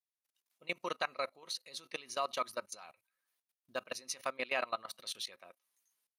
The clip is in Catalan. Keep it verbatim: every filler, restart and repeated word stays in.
Un important recurs és utilitzar els jocs d'atzar, de presència familiar en la nostra societat.